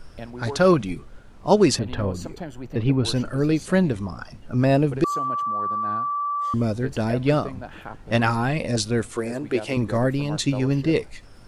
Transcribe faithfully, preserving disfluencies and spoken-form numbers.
I told you, always had told you, that he was an early friend of mine, a man of business. So much more than that. Your mother died young, and I, as their friend, became guardian to you and Dick.